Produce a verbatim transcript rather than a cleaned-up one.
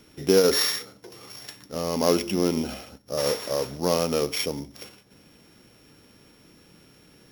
this, um, I was doing a, a run of some